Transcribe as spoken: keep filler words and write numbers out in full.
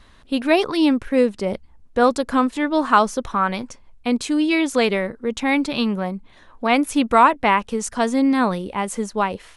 He greatly improved it, built a comfortable house upon it, and two years later returned to England, whence he brought back his cousin Nellie as his wife.